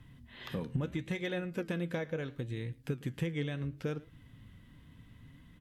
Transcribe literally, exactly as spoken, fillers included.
मग तिथे गेल्यानंतर त्यांनी काय करायला पाहिजे, तर तिथे गेल्यानंतर